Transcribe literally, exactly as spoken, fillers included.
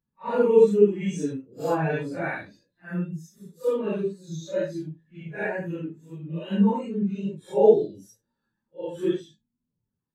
I was no reason why I was bad. And for someone who suspects to be bad for, for and not even being told, of which